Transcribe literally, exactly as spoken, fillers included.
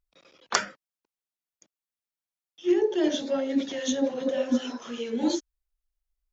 Я теж маю княже Богдане, хоїмо.